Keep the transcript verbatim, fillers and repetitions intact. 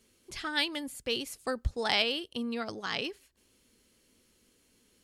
time and space for play in your life,